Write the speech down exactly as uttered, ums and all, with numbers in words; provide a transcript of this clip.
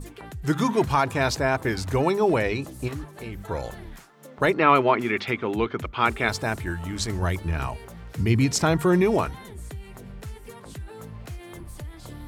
The Google Podcast app is going away in April. Right now, I want you to take a look at the podcast app you're using right now. Maybe it's time for a new one.